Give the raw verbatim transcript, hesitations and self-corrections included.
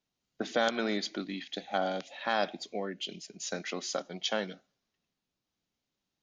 The family is believed to have had its origins in central southern China.